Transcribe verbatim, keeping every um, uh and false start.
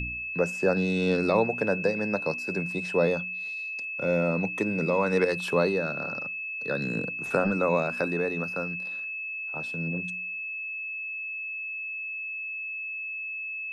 بس يعني اللي هو ممكن أتضايق منك أو أتصدم فيك شوية. آه، ممكن اللي هو نبعد شوية، يعني فاهم اللي هو أخلي بالي مثلا عشان